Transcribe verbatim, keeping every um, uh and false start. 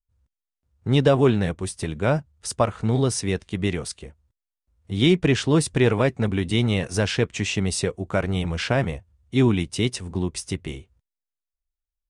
Недовольная пустельга вспорхнула с ветки березки. Ей пришлось прервать наблюдение за шепчущимися у корней мышами и улететь вглубь степей.